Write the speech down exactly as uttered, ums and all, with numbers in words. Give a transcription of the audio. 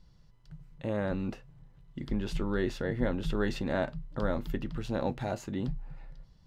and you can just erase right here. I'm just erasing at around fifty percent opacity.